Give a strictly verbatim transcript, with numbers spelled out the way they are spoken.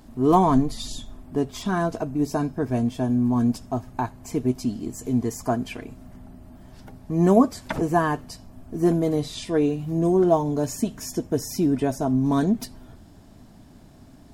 launched the Child Abuse and Prevention Month of activities in this country. Note that the ministry no longer seeks to pursue just a month